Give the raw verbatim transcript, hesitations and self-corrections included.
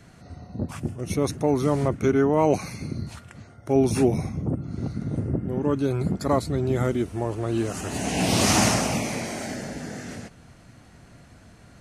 Вот сейчас ползем на перевал, ползу. Ну, вроде красный не горит, можно ехать.